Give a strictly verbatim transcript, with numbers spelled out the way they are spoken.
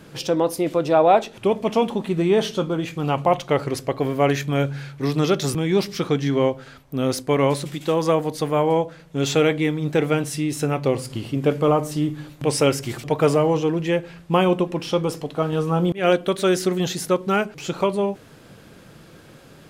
jeszcze mocniej podziałać? Tu od początku, kiedy jeszcze byliśmy na paczkach, rozpakowywaliśmy różne rzeczy, już przychodziło sporo osób i to zaowocowało szeregiem interwencji senatorskich, interpelacji poselskich. Pokazało, że ludzie mają tą potrzebę spotkania z nami, ale to, co jest również istotne, przychodzą